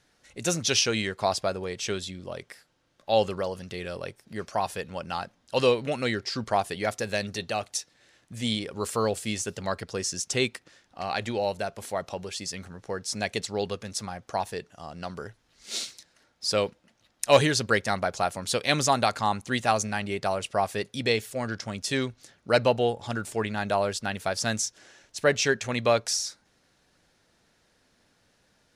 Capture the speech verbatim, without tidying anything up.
It doesn't just show you your cost, by the way. It shows you like all the relevant data, like your profit and whatnot. Although it won't know your true profit. You have to then deduct the referral fees that the marketplaces take. Uh, I do all of that before I publish these income reports, and that gets rolled up into my profit uh, number. So, oh, here's a breakdown by platform. So Amazon dot com, three thousand ninety-eight dollars profit. eBay, four hundred twenty-two dollars. Redbubble, one hundred forty-nine dollars and ninety-five cents. Spreadshirt, twenty bucks.